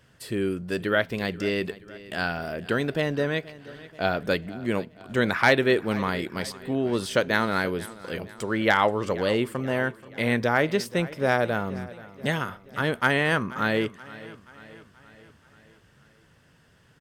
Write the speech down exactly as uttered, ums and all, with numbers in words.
to the directing I did uh, during the pandemic, uh, like, you know, during the height of it when my, my school was shut down and I was, you know, three hours away from there. And I just think that, um, yeah, I, I am. I,